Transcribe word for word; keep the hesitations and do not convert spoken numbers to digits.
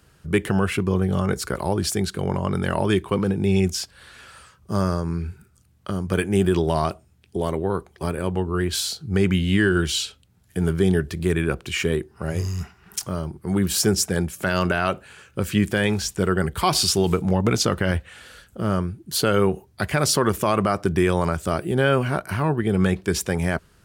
Big commercial building on it. It's got all these things going on in there, all the equipment it needs. Um, um, but it needed a lot, a lot of work, a lot of elbow grease, maybe years in the vineyard to get it up to shape, right? Mm. Um, and we've since then found out a few things that are going to cost us a little bit more, but it's okay. Um, so I kind of sort of thought about the deal, and I thought, you know, how, how are we going to make this thing happen?